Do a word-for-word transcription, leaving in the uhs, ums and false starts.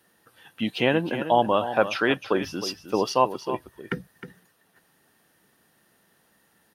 Buchanan and Alma have traded places philosophically.